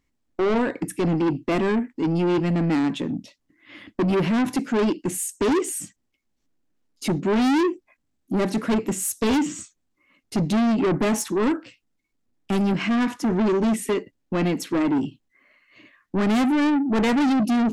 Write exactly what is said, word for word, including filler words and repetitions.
or it's going to be better than you even imagined. But you have to create the space to breathe. You have to create the space to do your best work, and you have to release it when it's ready. Whenever, whatever you do